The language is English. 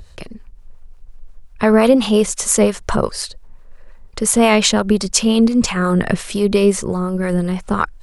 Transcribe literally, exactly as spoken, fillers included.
I write in haste to save post, to say I shall be detained in town a few days longer than I thought